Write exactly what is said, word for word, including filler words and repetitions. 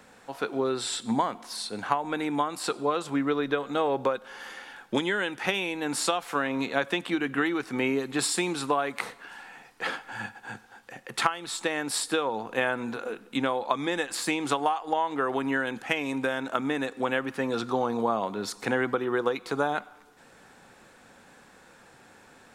If it was months, and how many months it was, we really don't know. But when you're in pain and suffering, I think you'd agree with me, it just seems like time stands still. And, uh, you know, a minute seems a lot longer when you're in pain than a minute when everything is going well. Does, can everybody relate to that?